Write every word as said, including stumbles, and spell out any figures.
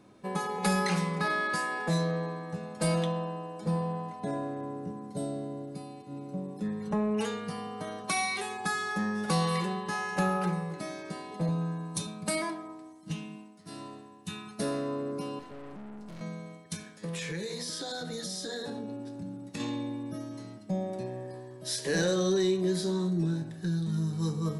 Still lingers on my pillow.